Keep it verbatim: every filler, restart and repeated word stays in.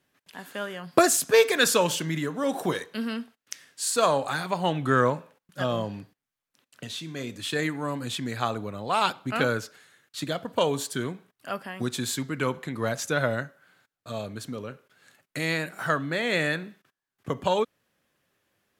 I feel you. But speaking of social media, real quick. Mm-hmm. So I have a homegirl, um, and she made the Shade Room and she made Hollywood Unlocked because oh. she got proposed to. Okay. Which is super dope. Congrats to her, uh, Miss Miller. And her man proposed